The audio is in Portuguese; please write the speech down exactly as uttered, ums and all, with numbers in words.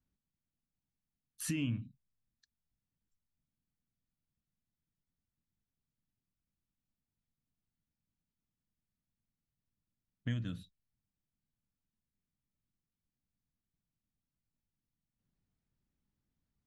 Sim, meu Deus.